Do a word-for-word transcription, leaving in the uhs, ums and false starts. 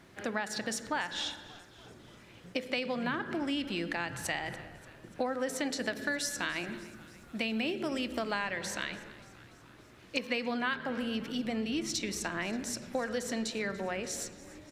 the rest of his flesh. If they will not believe you, God said, or listen to the first sign, they may believe the latter sign. If they will not believe even these two signs or listen to your voice,